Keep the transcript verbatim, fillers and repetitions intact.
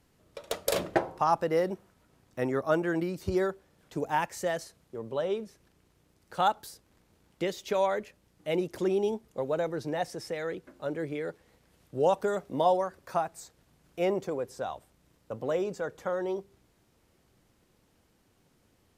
pop it in, and you're underneath here to access your blades, cups, discharge, any cleaning or whatever's necessary under here. Walker mower cuts into itself. The blades are turning